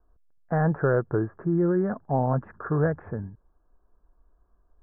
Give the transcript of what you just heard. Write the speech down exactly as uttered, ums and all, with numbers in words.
Anteroposterior arch correction.